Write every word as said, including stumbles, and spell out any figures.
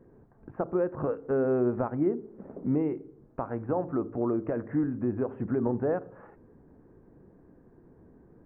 Ça peut être euh, varié, mais par exemple, pour le calcul des heures supplémentaires,